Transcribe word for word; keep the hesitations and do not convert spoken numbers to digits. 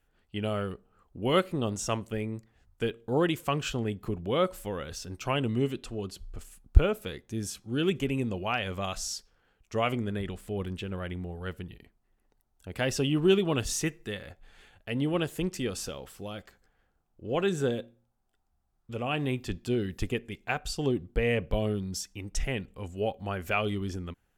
you know, working on something that already functionally could work for us and trying to move it towards perf- perfect is really getting in the way of us driving the needle forward and generating more revenue. Okay, so you really want to sit there and you want to think to yourself, like, what is it that I need to do to get the absolute bare bones intent of what my value is in the